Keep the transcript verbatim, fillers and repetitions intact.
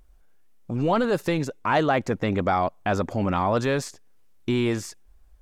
One of the things I like to think about as a pulmonologist is